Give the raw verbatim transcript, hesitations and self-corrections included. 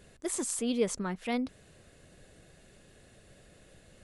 This is serious, my friend.